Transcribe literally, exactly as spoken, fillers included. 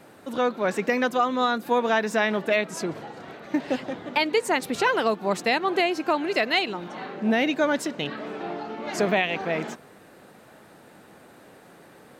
Rookworst. Ik denk dat we allemaal aan het voorbereiden zijn op de erwtensoep. En dit zijn speciale rookworsten, hè? Want deze komen niet uit Nederland. Nee, die komen uit Sydney. Zover ik weet.